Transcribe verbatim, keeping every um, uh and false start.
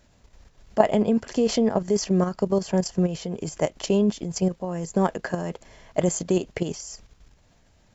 But an implication of this remarkable transformation is that change in Singapore has not occurred at A sedate pace